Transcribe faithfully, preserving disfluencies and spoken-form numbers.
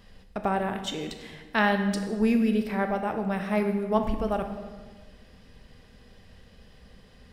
a bad attitude. And we really care about that when we're hiring. We want people that are